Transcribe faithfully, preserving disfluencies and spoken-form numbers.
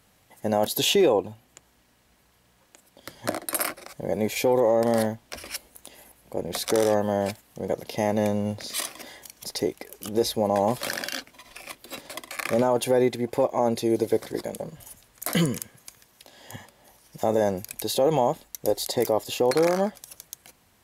And now it's the shield. We got new shoulder armor, got new skirt armor, we got the cannons. Let's take this one off. And now it's ready to be put onto the Victory Gundam. Now then, to start them off, let's take off the shoulder armor.